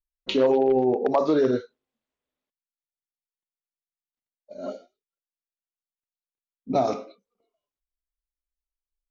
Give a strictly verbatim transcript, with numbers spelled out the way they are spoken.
que é o, o Madureira. É, não,